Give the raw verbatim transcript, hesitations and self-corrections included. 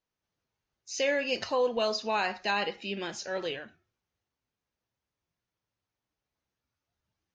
Surrogate Coldwell's wife died a few months earlier.